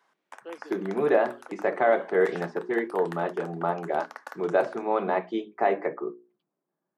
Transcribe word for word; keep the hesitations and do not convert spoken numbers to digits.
Sugimura is a character in a satirical mahjong manga, Mudazumo Naki Kaikaku.